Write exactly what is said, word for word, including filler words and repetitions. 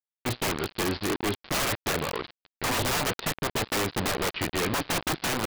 services. It was product demos. There was a lot of technical things about what you did. We focused on the